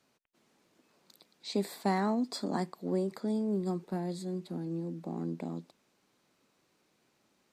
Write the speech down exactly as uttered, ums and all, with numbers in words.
She felt like a weakling in comparison to her newborn daughter.